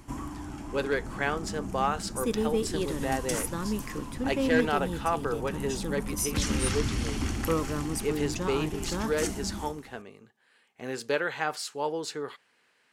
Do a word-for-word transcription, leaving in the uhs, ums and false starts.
Whether it crowns him boss or pelts him with bad eggs, I care not a copper what his reputation and religion may be. If his baby spread his homecoming, and his better half swallows her